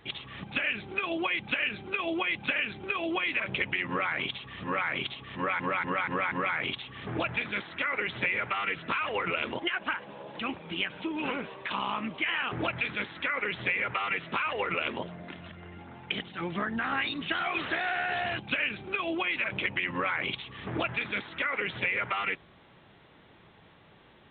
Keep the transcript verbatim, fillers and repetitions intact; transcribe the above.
There's no way, there's no way, there's no way that can be right. Right, right, right, right, right, right. What does the scouter say about his power level? Nappa, don't be a fool. Huh? Calm down. What does the scouter say about his power level? It's over nine thousand! There's no way that can be right. What does the scouter say about it?